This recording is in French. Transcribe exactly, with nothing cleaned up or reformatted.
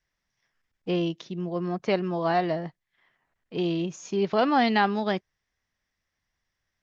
et qui me remontait le moral. euh, Et c'est vraiment un amour